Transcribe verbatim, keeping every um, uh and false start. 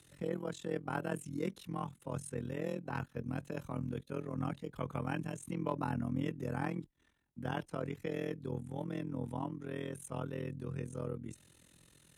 خیر باشه. بعد از یک ماه فاصله در خدمت خانم دکتر روناک کاکاوند هستیم با برنامه درنگ در تاریخ دوم نوامبر سال دو هزار و بیست.